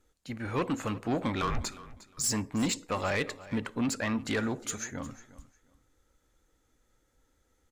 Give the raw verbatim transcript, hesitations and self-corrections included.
Die Behörden von Burgenland sind nicht bereit, mit uns einen Dialog zu führen.